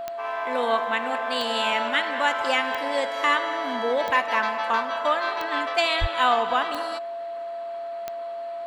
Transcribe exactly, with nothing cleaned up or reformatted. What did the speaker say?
โลกมนุษย์นี่มันบ่เที่ยงคือทำบุพกรรมของคนแต่งเอาบ่มี